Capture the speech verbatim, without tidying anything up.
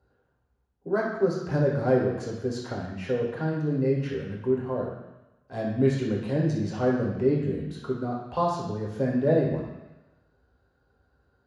Reckless panegyrics of this kind show a kindly nature and a good heart, and Mister Mackenzie's Highland Daydreams could not possibly offend anyone.